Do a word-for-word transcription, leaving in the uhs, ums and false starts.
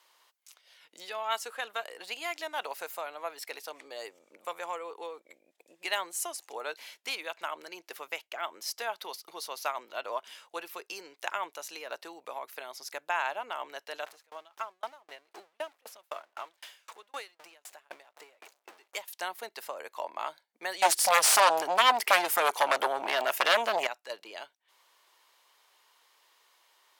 Ja, alltså själva reglerna då för förarna, vad vi ska liksom, vad vi har att, att gränsa oss på då, det är ju att namnen inte får väcka anstöt hos, hos oss andra då, och det får inte antas leda till obehag för den som ska bära namnet, eller att det ska vara någon annan anledning olämplig som förnamn. Och då är det dels det här med att det efternamn får inte förekomma. Men just som sonnamn kan ju förekomma då om ena föräldern heter det.